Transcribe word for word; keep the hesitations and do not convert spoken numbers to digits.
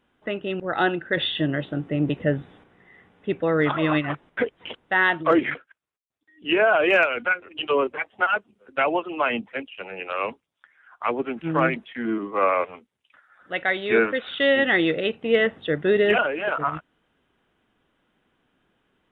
thinking we're unchristian or something because people are reviewing us badly. Are you, yeah, yeah. That, you know, that's not, that wasn't my intention, you know. I wasn't mm-hmm. trying to... Um, like, are you give, Christian? Are you atheist or Buddhist? Yeah, yeah. I,